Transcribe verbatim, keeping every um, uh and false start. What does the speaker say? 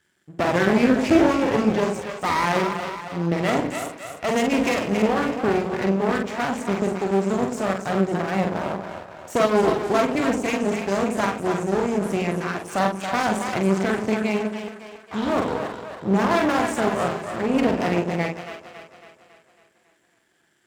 butter your chili in just five minutes, and then you get more proof and more trust because the results are undeniable. So, like you were saying, this builds that resiliency and that self-trust, and you start thinking, oh, now I'm not so afraid of anything. I